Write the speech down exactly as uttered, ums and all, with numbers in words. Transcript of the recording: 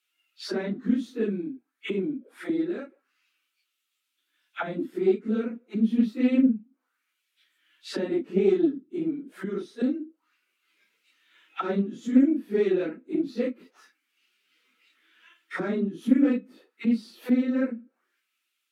Zijn kusten im Feder, ein Fegler im System, seine Kehl im Fürsten, ein Sympfehler im Sekt, kein Symmet ist Fehler,